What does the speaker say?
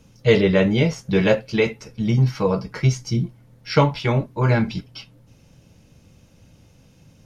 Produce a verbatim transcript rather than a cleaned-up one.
Elle est la nièce de l'athlète Linford Christie, champion olympique.